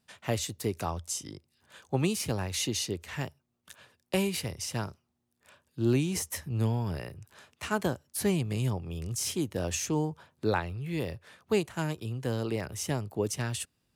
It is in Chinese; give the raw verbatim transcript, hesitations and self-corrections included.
还是最高级？我们一起来试试看。A 选项 least known， 他的最没有名气的书《蓝月》为他赢得两项国家书